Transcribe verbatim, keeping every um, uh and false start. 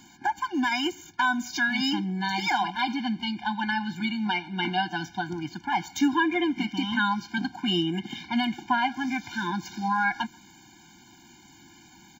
That's a nice, um, sturdy it's a nice steel. One. I didn't think, uh, when I was reading my, my notes, I was pleasantly surprised. two hundred fifty mm-hmm. pounds for the queen, and then five hundred pounds for a